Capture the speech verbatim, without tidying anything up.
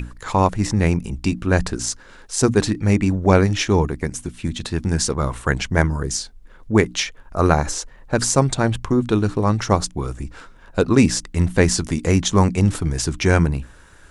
carve his name in deep letters so that it may be well insured against the fugitiveness of our French memories, which, alas, have sometimes proved a little untrustworthy, at least in face of the age-long infamies of Germany.